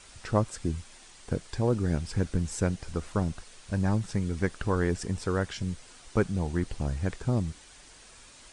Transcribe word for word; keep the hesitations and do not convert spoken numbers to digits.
Trotsky that telegrams had been sent to the front announcing the victorious insurrection, but no reply had come.